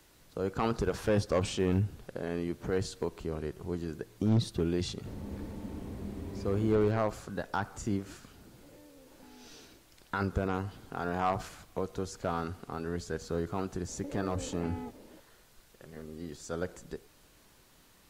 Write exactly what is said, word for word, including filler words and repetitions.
So you come to the first option and you press OK on it, which is the installation. So here we have the active antenna and we have auto scan and reset. So you come to the second option and then you select the